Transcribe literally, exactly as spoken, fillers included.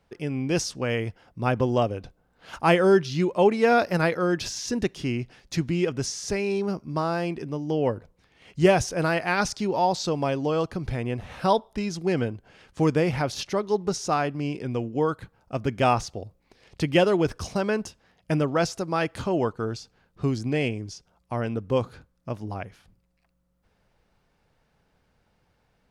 in this way, my beloved. I urge Euodia and I urge Syntyche to be of the same mind in the Lord. Yes, and I ask you also, my loyal companion, help these women, for they have struggled beside me in the work of the gospel, together with Clement and the rest of my co-workers, whose names are in the book of life.